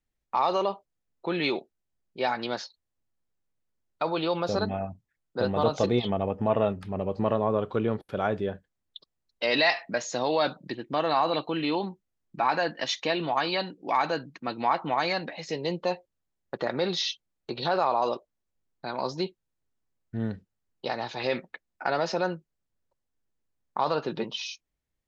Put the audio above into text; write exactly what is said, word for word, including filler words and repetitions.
عضله كل يوم. يعني مثلا اول يوم طب مثلا ما طب ما ده بنتمرن الطبيعي، صدر. ما انا بتمرن ما انا بتمرن عضله كل يوم في العادي يعني. آه لا، بس هو بتتمرن عضله كل يوم بعدد اشكال معين وعدد مجموعات معين، بحيث ان انت ما تعملش اجهاد على العضله. فاهم قصدي؟ امم. يعني هفهمك. انا مثلا عضله البنش،